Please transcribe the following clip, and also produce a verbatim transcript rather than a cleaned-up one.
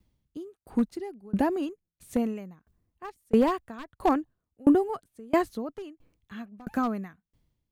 ᱤᱧ ᱠᱷᱩᱪᱨᱟᱹ ᱜᱩᱫᱟᱹᱢᱤᱧ ᱥᱮᱱ ᱞᱮᱱᱟ ᱟᱨ ᱥᱮᱭᱟ ᱠᱟᱴᱷ ᱠᱷᱚᱱ ᱩᱰᱩᱠᱚᱜ ᱥᱮᱭᱟ ᱥᱚ ᱛᱮᱧ ᱟᱠᱵᱟᱠᱟᱣ ᱮᱱᱟ ᱾